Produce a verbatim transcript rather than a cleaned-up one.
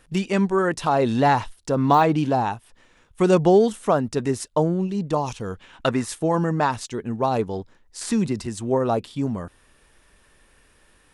The Emperor Tai laughed a mighty laugh, for the bold front of this only daughter of his former master and rival suited his warlike humor.